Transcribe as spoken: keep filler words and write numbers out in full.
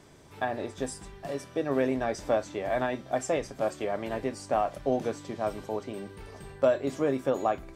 and it's just, it's been a really nice first year. And I, I say it's the first year, I mean I did start August two thousand fourteen, but it's really felt like